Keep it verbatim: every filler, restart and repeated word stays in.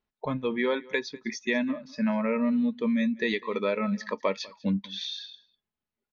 Cuando vio al preso cristiano, se enamoraron mutuamente y acordaron escaparse juntos.